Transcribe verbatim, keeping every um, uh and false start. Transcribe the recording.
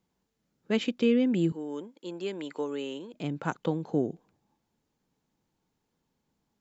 Vegetarian Bee Hoon Indian Mee Goreng and Pak Thong Ko